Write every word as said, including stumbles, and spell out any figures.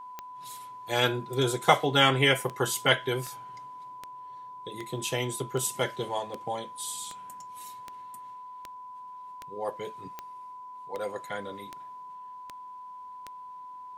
And there's a couple down here for perspective, that you can change the perspective on the points, warp it, and whatever kind of neat